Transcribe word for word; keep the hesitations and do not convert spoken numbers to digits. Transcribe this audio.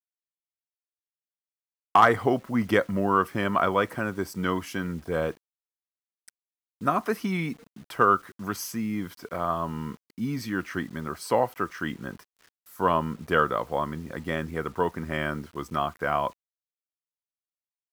I hope we get more of him. I like kind of this notion that, not that he, Turk, received um, easier treatment or softer treatment from Daredevil. I mean, again, he had a broken hand, was knocked out.